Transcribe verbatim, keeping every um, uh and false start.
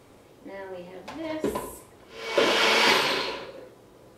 Now we have this.